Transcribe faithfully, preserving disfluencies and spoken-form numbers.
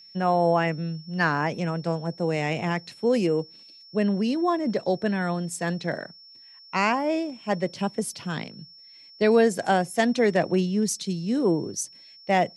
No, I'm not, you know, don't let the way I act fool you. When we wanted to open our own center, I had the toughest time. There was a center that we used to use that